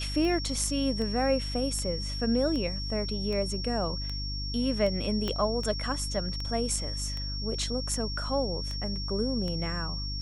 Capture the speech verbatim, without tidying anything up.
fear to see the very faces familiar thirty years ago, even in the old accustomed places, which look so cold and gloomy now.